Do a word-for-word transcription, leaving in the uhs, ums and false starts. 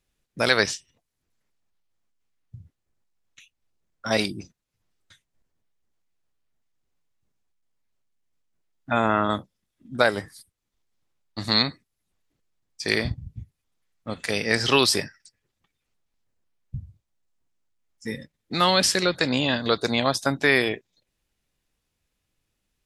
Dale, pues. Ahí. Ah, dale. Ujú, sí. Ok, es Rusia. Sí. No, ese lo tenía. Lo tenía bastante.